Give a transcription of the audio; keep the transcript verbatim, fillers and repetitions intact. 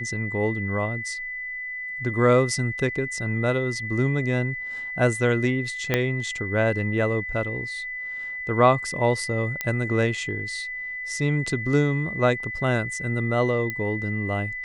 and goldenrods. The groves and thickets and meadows bloom again as their leaves change to red and yellow petals. The rocks also and the glaciers seem to bloom like the plants in the mellow golden light.